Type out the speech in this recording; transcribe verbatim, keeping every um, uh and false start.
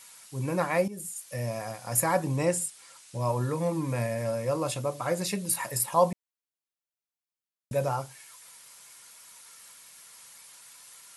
وإن أنا عايز آآ أساعد الناس وأقول لهم آه، يالّا يا شباب، عايز أشد صح أصحابي جدعة